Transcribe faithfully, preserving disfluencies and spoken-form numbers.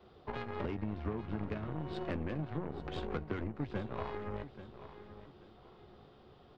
Ladies' robes and gowns and men's robes for thirty percent off.